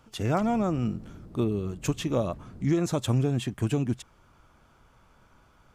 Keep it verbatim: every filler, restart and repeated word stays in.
제한하는 그 조치가 유엔사 정전식 교정규칙